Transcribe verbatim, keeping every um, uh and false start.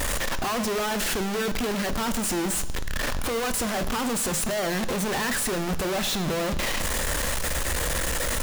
all derived from European hypotheses. For what's a hypothesis there is an axiom with the Russian boy.